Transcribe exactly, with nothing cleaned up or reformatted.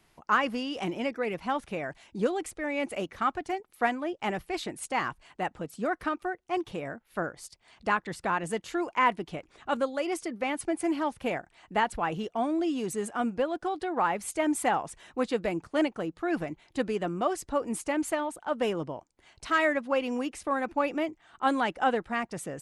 I V and integrative healthcare, you'll experience a competent, friendly, and efficient staff that puts your comfort and care first. Doctor Scott is a true advocate of the latest advancements in healthcare. That's why he only uses umbilical-derived stem cells, which have been clinically proven to be the most potent stem cells available. Tired of waiting weeks for an appointment? Unlike other practices,